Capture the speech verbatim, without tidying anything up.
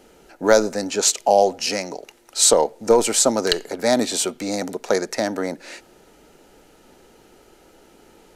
rather than just all jingle. So those are some of the advantages of being able to play the tambourine